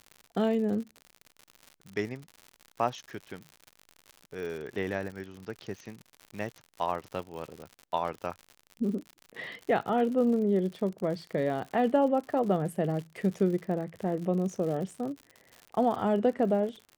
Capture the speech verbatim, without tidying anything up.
Aynen. Benim baş kötüm e, Leyla ile Mecnun'da kesin net Arda bu arada. Arda. Ya Arda'nın yeri çok başka ya. Erdal Bakkal da mesela kötü bir karakter bana sorarsan. Ama Arda kadar